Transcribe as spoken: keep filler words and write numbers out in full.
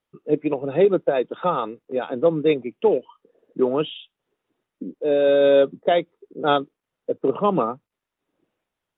heb je nog een hele tijd te gaan. Ja, en dan denk ik toch, jongens, uh, kijk naar het programma.